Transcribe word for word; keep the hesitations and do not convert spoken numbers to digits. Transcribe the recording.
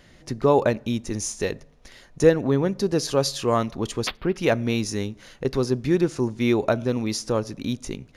to go and eat instead. Then we went to this restaurant, which was pretty amazing. It was a beautiful view, and then we started eating.